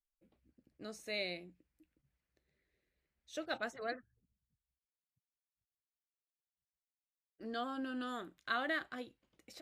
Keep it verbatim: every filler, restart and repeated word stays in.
No sé. Yo capaz igual. No, no, no. Ahora, ay, ya